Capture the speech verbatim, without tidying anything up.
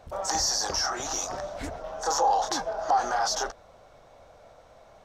This is intriguing. The vault, my master...